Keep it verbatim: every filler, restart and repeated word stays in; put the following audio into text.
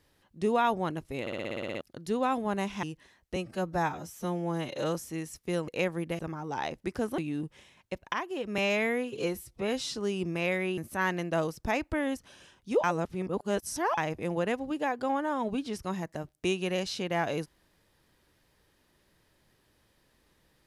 Do I want to feel? Do I want to have think about someone else's feeling every day of my life? Because look, you, if I get married, especially married and signing those papers, you all love me because life and whatever we got going on, we just gonna have to figure that shit out. Is